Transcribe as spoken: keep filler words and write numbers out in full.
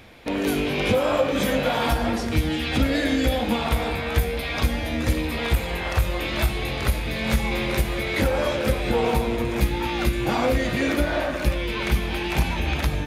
Close your eyes, clear your mind. Cut the phone, I'll leave you there.